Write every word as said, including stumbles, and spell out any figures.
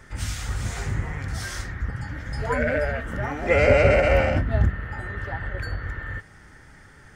Ja, nee, ja.